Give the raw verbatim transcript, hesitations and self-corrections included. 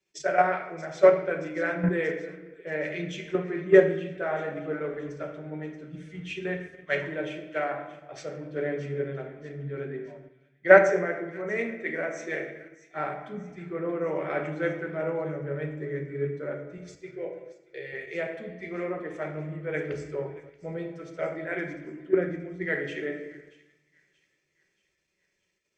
sarà una sorta di grande eh, enciclopedia digitale di quello che è stato un momento difficile, ma in cui la città ha saputo reagire nella, nel migliore dei modi. Grazie a Marco Imponente, grazie a tutti coloro, a Giuseppe Maroni ovviamente che è il direttore artistico, eh, e a tutti coloro che fanno vivere questo momento straordinario di cultura e di musica che ci rende